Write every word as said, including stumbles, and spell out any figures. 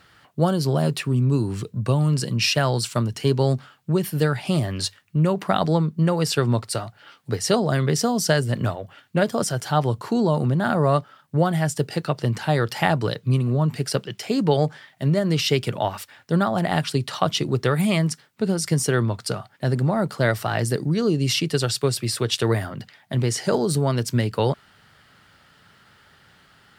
One is allowed to remove bones and shells from the table with their hands. No problem, no Isser of Muktzah. Beis Hillel, Beis Hillel says that no. One has to pick up the entire tablet, meaning one picks up the table and then they shake it off. They're not allowed to actually touch it with their hands because it's considered muktzah. Now the Gemara clarifies that really these shitas are supposed to be switched around, and Beis Hillel is the one that's mekel.